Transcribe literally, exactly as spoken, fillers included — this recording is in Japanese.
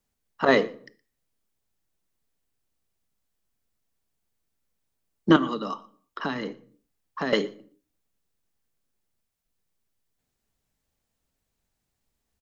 はい。なるほど。はい。はい。